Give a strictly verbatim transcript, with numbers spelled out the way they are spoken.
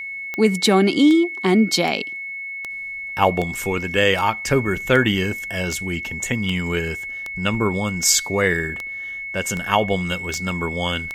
with John E. and Jay. Album for the day, October thirtieth, as we continue with Number One Squared. That's an album that was number one